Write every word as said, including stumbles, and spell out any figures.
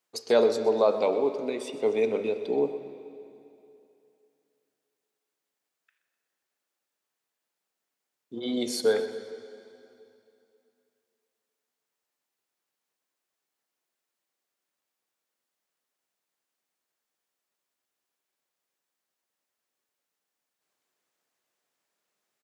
as telas uma do lado da outra, né, e fica vendo ali à toa. Isso, é.